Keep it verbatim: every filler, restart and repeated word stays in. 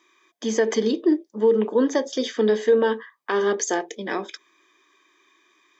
Die Satelliten wurden grundsätzlich von der Firma Arabsat in Auftrag gegeben.